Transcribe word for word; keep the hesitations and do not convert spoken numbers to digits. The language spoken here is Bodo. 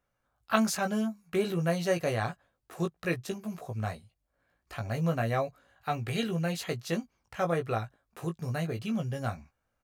आं सानो बे लुनाय जायगाया भुट-प्रेतजों बुंफबनाय। थांनाय मोनायाव आं बे लुनाय साइटजों थाबायब्ला भुत नुनाय बायदि मोनदों आं।